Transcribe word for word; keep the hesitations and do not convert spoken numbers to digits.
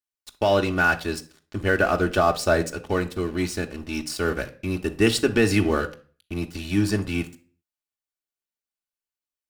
quality matches compared to other job sites, according to a recent Indeed survey. You need to ditch the busy work. You need to use Indeed